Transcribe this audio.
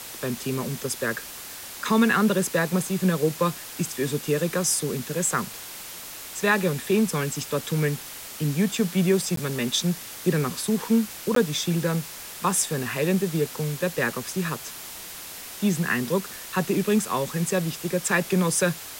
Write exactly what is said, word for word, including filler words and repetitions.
beim Thema Untersberg. Kaum ein anderes Bergmassiv in Europa ist für Esoteriker so interessant. Zwerge und Feen sollen sich dort tummeln. In YouTube-Videos sieht man Menschen, die danach suchen oder die schildern, was für eine heilende Wirkung der Berg auf sie hat. Diesen Eindruck hatte übrigens auch ein sehr wichtiger Zeitgenosse,